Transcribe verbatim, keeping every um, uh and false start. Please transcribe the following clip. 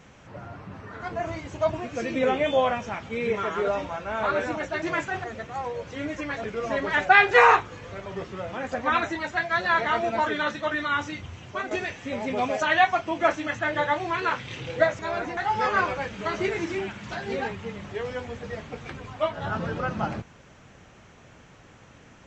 Kan dari Sukabumi ke sini. Tadi bilangnya bawa orang sakit. Saya bilang mana? Mana si Mesteng? Si Mesteng enggak tahu. Sini si Mesteng. Si Mesteng aja. Mana si Mesteng kayaknya kamu koordinasi-koordinasi. Mana sini? Sini sini kamu. Saya petugas si Mesteng enggak kamu mana? Enggak sekarang sini kamu mana? Kan sini di sini. Sini sini. Ya udah mesti dia. Loh, berapa bulan, Pak?